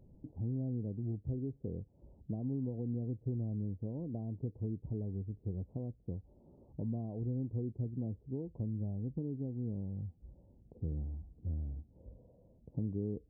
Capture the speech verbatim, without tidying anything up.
당량이라도 못 팔겠어요. 나물 먹었냐고 전화하면서 나한테 더위 팔라고 해서 제가 사왔죠. 엄마 올해는 더위 타지 마시고 건강하게 보내자고요. 그래요. 네. 참 그